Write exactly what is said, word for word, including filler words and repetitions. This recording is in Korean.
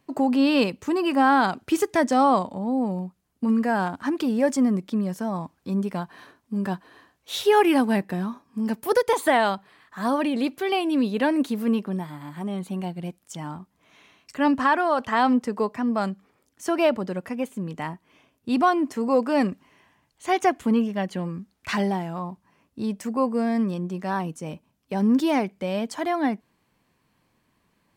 곡이 분위기가 비슷하죠? 오, 뭔가 함께 이어지는 느낌이어서 인디가 뭔가 희열이라고 할까요? 뭔가 뿌듯했어요. 아, 우리 리플레이님이 이런 기분이구나 하는 생각을 했죠. 그럼 바로 다음 두 곡 한번 소개해 보도록 하겠습니다. 이번 두 곡은 살짝 분위기가 좀 달라요. 이 두 곡은 옌디가 이제 연기할 때, 촬영할 때